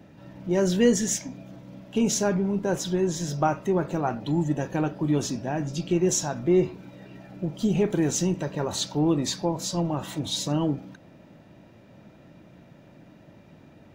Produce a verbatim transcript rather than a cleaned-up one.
E às vezes, quem sabe muitas vezes bateu aquela dúvida, aquela curiosidade de querer saber o que representa aquelas cores, qual são a função.